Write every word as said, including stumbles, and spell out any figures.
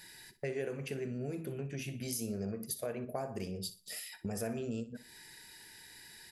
É, geralmente ele é muito, muito gibizinho, né? Muita história em quadrinhos. Mas a menina